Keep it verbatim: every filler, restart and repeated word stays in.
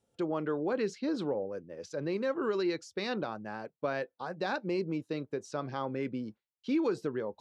to wonder, what is his role in this? And they never really expand on that. But I, that made me think that somehow maybe he was the real